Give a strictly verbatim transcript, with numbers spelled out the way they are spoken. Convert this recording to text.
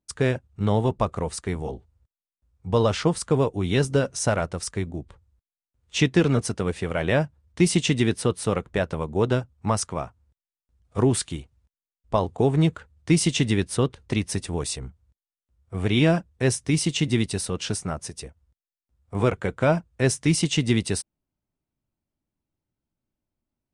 Новопокровской вол. Балашовского уезда Саратовской губ. четырнадцатого февраля тысяча девятьсот сорок пятого года, Москва. Русский. Полковник, тысяча девятьсот тридцать восемь. В РИА С тысяча девятьсот шестнадцать. В РКК С тысяча девятьсот